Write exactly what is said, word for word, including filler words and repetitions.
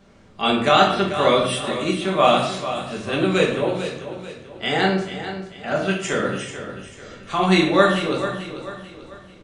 on God's approach to each of us as individuals and as a church, how He works with